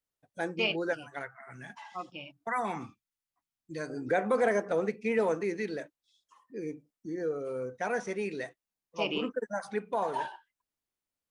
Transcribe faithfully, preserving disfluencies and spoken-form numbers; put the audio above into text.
நந்தி பூதகண கலக்கணம்னு. அப்புறம் இந்த கர்ப்ப கிரகத்தை வந்து கீழே வந்து இது இல்லை, தர சரியில்லை, ஸ்லிப் ஆகுது.